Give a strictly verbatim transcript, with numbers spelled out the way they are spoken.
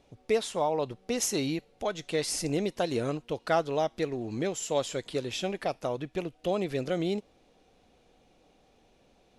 o pessoal lá do P C I, Podcast Cinema Italiano, tocado lá pelo meu sócio aqui, Alexandre Cataldo, e pelo Tony Vendramini.